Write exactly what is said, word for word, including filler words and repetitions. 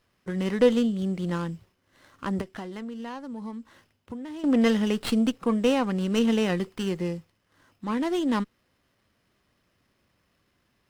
ஒரு நெருடலில் நீந்தினான். அந்த கள்ளமில்லாத முகம் புன்னகை மின்னல்களை சிந்திக்கொண்டே அவன் இமைகளை அழுத்தியது. மனதை நம்